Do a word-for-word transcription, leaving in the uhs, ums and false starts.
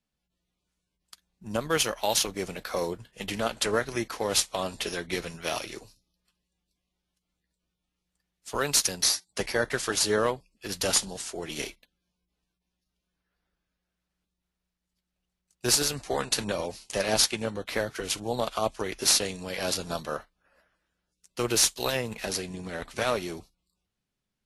Numbers are also given a code and do not directly correspond to their given value. For instance, the character for zero is decimal forty-eight. This is important to know that ASCII number characters will not operate the same way as a number. Though displaying as a numeric value,